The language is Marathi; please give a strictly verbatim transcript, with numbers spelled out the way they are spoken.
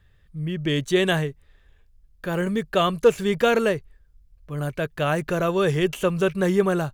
मी बेचैन आहे, कारण मी काम तर स्वीकारलंय, पण आता काय करावं हेच समजत नाहीये मला.